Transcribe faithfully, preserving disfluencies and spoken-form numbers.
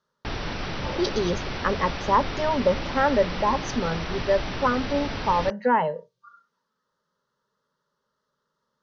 He is an attractive left-handed batsman with a clumping power drive.